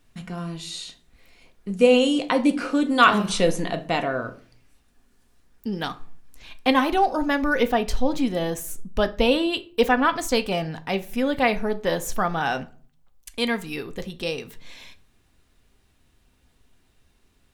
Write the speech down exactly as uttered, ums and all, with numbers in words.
my gosh. They they could not have chosen a better. No. And I don't remember if I told you this, but they, if I'm not mistaken, I feel like I heard this from a interview that he gave.